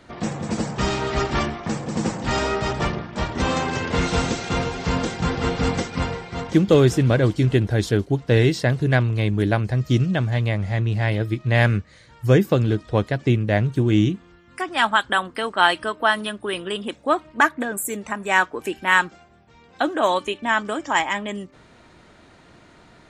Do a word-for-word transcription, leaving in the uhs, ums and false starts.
Chúng tôi xin mở đầu chương trình thời sự quốc tế sáng thứ Năm ngày mười lăm tháng chín năm hai nghìn không trăm hai mươi hai ở Việt Nam với phần lược thuật các tin đáng chú ý. Các nhà hoạt động kêu gọi cơ quan nhân quyền Liên Hiệp Quốc bác đơn xin tham gia của Việt Nam. Ấn Độ-Việt Nam đối thoại an ninh.